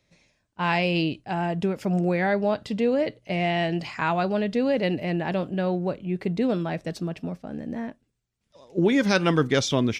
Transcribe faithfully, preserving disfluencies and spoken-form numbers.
I uh, do it from where I want to do it and how I want to do it. And, and I don't know what you could do in life that's much more fun than that. We have had a number of guests on the